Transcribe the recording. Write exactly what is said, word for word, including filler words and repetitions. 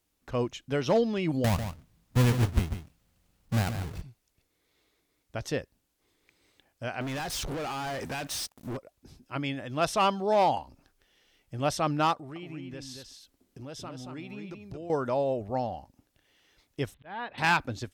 coach, there's only one, and it would be Matt Wheeler. That's it. I mean, that's what I, that's what, I mean, unless I'm wrong, unless I'm not reading, reading this, this, unless, unless I'm, I'm reading, reading the board all wrong, if that happens, if